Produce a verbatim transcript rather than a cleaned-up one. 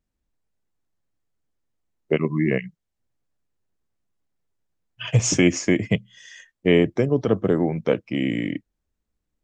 Pero bien, sí, sí. Eh, tengo otra pregunta aquí.